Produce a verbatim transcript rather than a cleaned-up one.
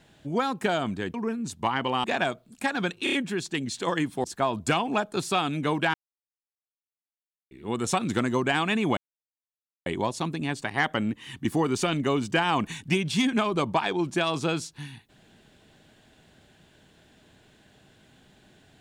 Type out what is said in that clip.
Welcome to Children's Bible. I've got a kind of an interesting story for us. It's called Don't Let the Sun Go Down. Or the sun's going to go down anyway. Well, something has to happen before the sun goes down. Did you know the Bible tells us